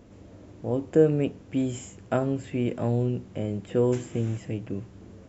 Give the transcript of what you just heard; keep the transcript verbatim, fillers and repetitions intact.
Walter Makepeace Ang Swee Aun and Choor Singh Sidhu